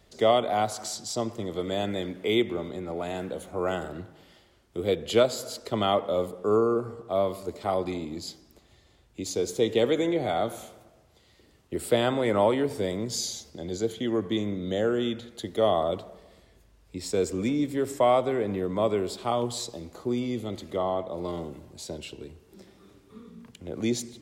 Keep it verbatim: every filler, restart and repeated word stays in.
God asks something of a man named Abram in the land of Haran, who had just come out of Ur of the Chaldees. He says, take everything you have, your family and all your things, and as if you were being married to God, he says, leave your father and your mother's house and cleave unto God alone, essentially. And at least